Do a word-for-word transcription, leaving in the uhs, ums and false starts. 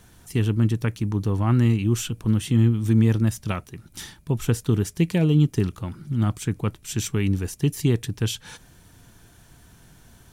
że będzie taki budowany, już ponosimy wymierne straty poprzez turystykę, ale nie tylko. Na przykład przyszłe inwestycje, czy też